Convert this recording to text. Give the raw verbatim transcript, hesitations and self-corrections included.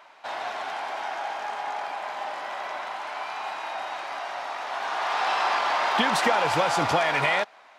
Duke's got his lesson plan in hand.